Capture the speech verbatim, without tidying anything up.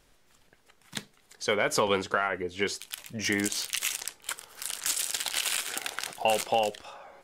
So that Sylvan's Crag is just juice. All pulp.